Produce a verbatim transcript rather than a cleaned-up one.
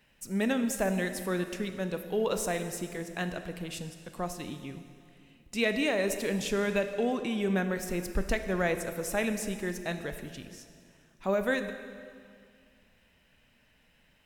minimum standards for the treatment of all asylum seekers and applications across the E U. The idea is to ensure that all E U member states protect the rights of asylum seekers and refugees. However,